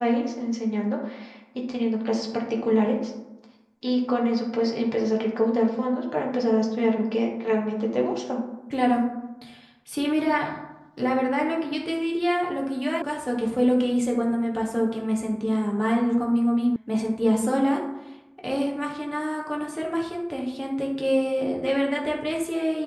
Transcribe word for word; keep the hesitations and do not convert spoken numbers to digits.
país enseñando y teniendo clases particulares. Y con eso pues empiezas a recaudar fondos para empezar a estudiar lo que realmente te gusta. Claro. Sí, mira, la verdad lo que yo te diría, lo que yo caso, que fue lo que hice cuando me pasó, que me sentía mal conmigo misma, me sentía sola, es más que nada conocer más gente, gente que de verdad te aprecie